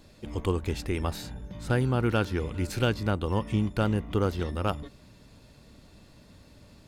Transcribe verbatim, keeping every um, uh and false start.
お届けしています。サイマルラジオ、リスラジなどのインターネットラジオなら